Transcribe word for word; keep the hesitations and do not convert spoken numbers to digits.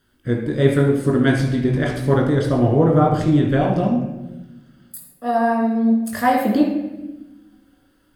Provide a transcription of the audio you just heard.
Even voor de mensen die dit echt voor het eerst allemaal horen, waar begin je wel dan? Um, ga je verdiepen.